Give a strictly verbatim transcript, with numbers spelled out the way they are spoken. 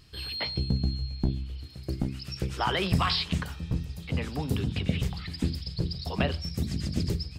Sospetti. La ley básica en el mundo en que vivimos. Comer